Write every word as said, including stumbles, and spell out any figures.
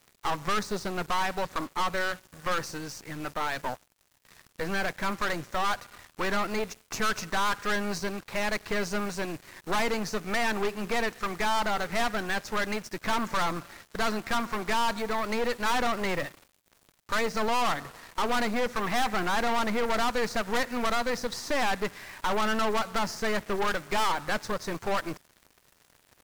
of verses in the Bible from other verses in the Bible. Isn't that a comforting thought? We don't need church doctrines and catechisms and writings of men. We can get it from God out of heaven. That's where it needs to come from. If it doesn't come from God, you don't need it, and I don't need it. Praise the Lord. I want to hear from heaven. I don't want to hear what others have written, what others have said. I want to know what thus saith the Word of God. That's what's important.